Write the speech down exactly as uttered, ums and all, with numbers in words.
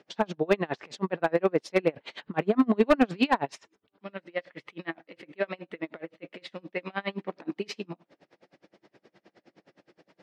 Cosas buenas, que es un verdadero bestseller. María, muy buenos días. Buenos días, Cristina. Efectivamente, me parece que es un tema importantísimo.